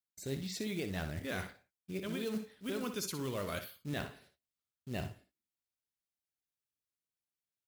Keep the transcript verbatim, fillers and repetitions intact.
So you so you're getting down there. Yeah. You, and we, we, we don't want this to rule our life. No. No.